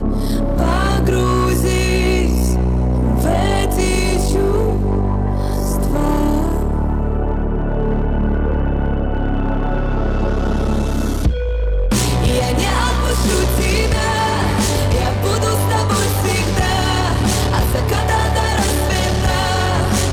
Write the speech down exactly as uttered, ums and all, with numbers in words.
Погрузись в эти чувства. Я не отпущу тебя, я буду с тобой всегда, от заката до рассвета.